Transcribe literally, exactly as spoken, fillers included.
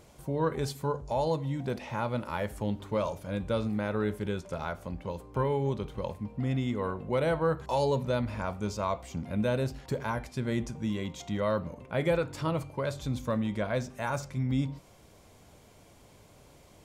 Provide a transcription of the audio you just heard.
four is for all of you that have an iPhone twelve, and it doesn't matter if it is the iPhone twelve Pro, the twelve mini or whatever, all of them have this option, and that is to activate the H D R mode. I got a ton of questions from you guys asking me,